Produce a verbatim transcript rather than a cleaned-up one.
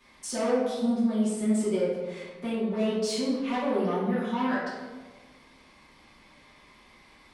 So keenly sensitive, they weigh too heavily on your heart.